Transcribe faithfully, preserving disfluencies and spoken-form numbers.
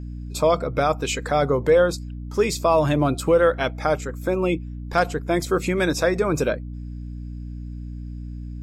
talk about the Chicago Bears, please follow him on Twitter at Patrick Finley. Patrick, thanks for a few minutes. How you doing today?